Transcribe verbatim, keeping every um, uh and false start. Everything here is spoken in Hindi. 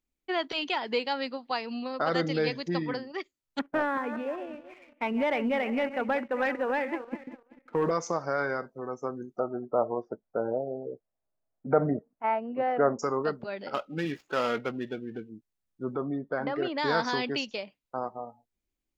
रहते हैं क्या? देखा मेरे को पाई- मुझे पता अरे चल गया कुछ नहीं, कपड़ों से। हाँ ये hanger hanger hanger cupboard cupboard cupboard. थोड़ा सा है यार, थोड़ा सा मिलता मिलता हो सकता है। डमी, इसका हैंगर आंसर होगा। कपड़ हाँ, नहीं, इसका डमी डमी डमी, जो डमी पहन के डमी ना, रखते हैं हाँ शोकेस। ठीक है। हाँ हाँ हाँ।